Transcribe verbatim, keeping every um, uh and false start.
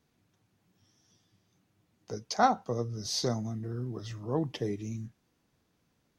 The top of the cylinder was rotating.